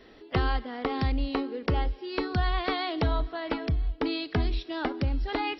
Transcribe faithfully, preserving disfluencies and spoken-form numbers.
Radharani will bless you and offer you the Krishna prem. So let's